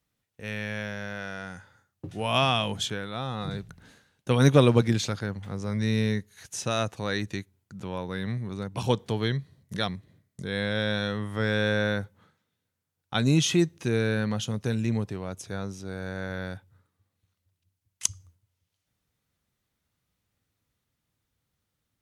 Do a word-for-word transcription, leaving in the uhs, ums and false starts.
וואו, שאלה. טוב, אני כבר לא בגיל שלכם, אז אני קצת ראיתי דברים, וזה פחות טובים, גם. ואני אישית, מה שנותן לי מוטיבציה, זה...